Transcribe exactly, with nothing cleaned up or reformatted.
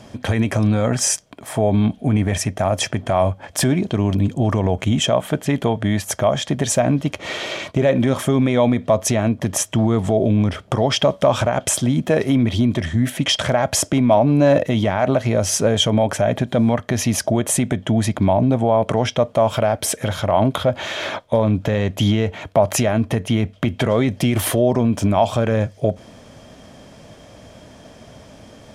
Clinical Nurse vom Universitätsspital Zürich, der Urologie, arbeitet sie hier bei uns zu Gast in der Sendung. Die hat natürlich viel mehr auch mit Patienten zu tun, die unter Prostatakrebs leiden. Immerhin der häufigste Krebs bei Männern. Jährlich, ich habe es schon mal gesagt heute Morgen, sind es gut siebentausend Männer, die an Prostatakrebs erkranken. Und äh, die Patienten, die betreuen ihr vor und nach einer Operation.